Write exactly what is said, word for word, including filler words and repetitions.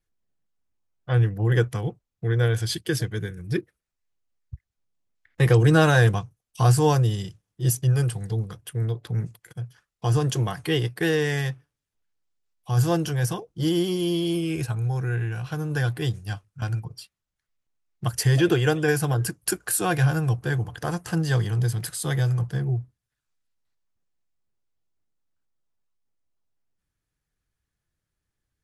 아니, 모르겠다고? 우리나라에서 쉽게 재배되는지? 그러니까 우리나라에 막 과수원이 있, 는 정도인가, 정도, 동, 그 과수원 좀 막, 꽤, 꽤, 과수원 중에서 이 작물을 하는 데가 꽤 있냐라는 거지. 막 제주도 이런 데에서만 특, 특수하게 하는 거 빼고, 막 따뜻한 지역 이런 데서만 특수하게 하는 거 빼고,